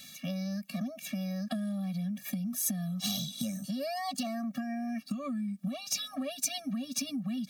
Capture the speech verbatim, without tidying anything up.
through, coming through. Oh, I don't think so. Hey, you. You, Jumper. Sorry. Waiting, waiting, waiting, waiting.